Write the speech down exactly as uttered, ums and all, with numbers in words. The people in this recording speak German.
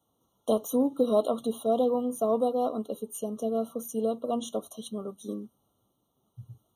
Dazu gehört auch die Förderung sauberer und effizienterer fossiler Brennstofftechnologien.